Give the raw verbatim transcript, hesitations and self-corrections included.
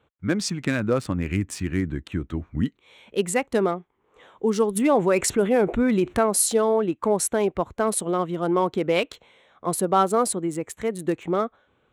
Même si le Canada s'en est retiré de Kyoto, oui. Exactement. Aujourd'hui, on va explorer un peu les tensions, les constats importants sur l'environnement au Québec, en se basant sur des extraits du document